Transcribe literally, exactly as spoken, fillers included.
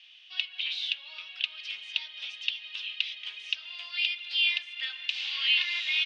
Пришел, крутится пластинки, танцует не с тобой. Она